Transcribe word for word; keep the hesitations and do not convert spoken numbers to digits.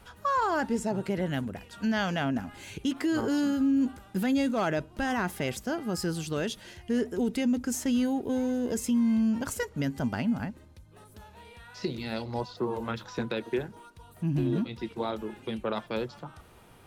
Ah, pensava que era namorados. Não, não, não. E que uh, vem agora para a festa, vocês os dois, uh, o tema que saiu uh, assim recentemente também, não é? Sim, é o nosso mais recente E P, uhum. intitulado Vem para a Festa.